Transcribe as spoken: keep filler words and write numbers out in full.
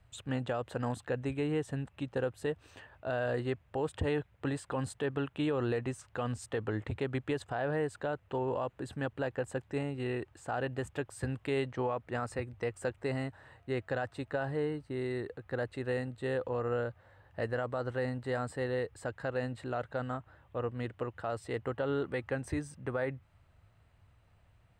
उसमें jobs announce कर दी गई है सिंध की तरफ से। आ, ये पोस्ट है पुलिस कांस्टेबल की और लेडीज़ कांस्टेबल, ठीक है। बीपीएस फाइव है इसका, तो आप इसमें अप्लाई कर सकते हैं। ये सारे डिस्ट्रिक्ट सिंध के जो आप यहाँ से देख सकते हैं, ये कराची का है, ये कराची रेंज और हैदराबाद रेंज, यहाँ से सखर रेंज, लारकाना और मीरपुर खास। ये टोटल वैकेंसीज़ डिवाइड